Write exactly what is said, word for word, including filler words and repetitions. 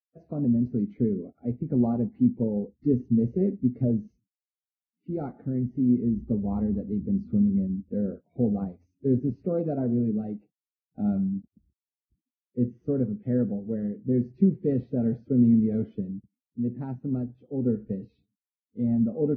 That's fundamentally true. I think a lot of people dismiss it because fiat currency is the water that they've been swimming in their whole lives. There's a story that I really like. Um, it's sort of a parable where there's two fish that are swimming in the ocean, and they pass a much older fish. And the older